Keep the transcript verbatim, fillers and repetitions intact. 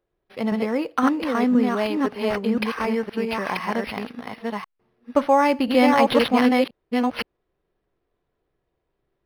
in a very untimely way with his entire future ahead of him. Before I begin, I just want to make